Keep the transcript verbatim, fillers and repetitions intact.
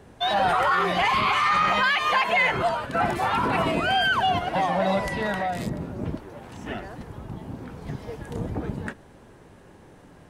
Five seconds! What's here, like?